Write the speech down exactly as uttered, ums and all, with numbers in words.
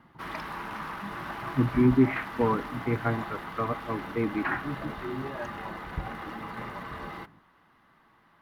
A Jewish poet behind the Star of David.